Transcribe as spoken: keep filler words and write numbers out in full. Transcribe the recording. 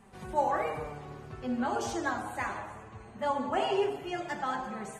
Fourth, emotional self. The way you feel about yourself.